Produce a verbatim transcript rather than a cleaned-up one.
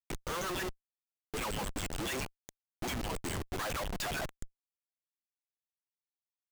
early. We don't want to be late. We want to be right on time.